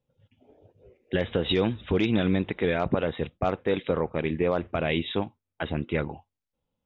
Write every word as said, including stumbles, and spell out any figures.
La estación fue originalmente creada para ser parte del Ferrocarril de Valparaíso a Santiago.